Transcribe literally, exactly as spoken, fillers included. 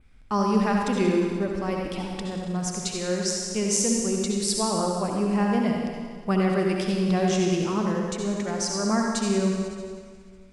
All you have to do, replied the captain of the musketeers, is simply to swallow what you have in it, whenever the king does you the honor to address a remark to you.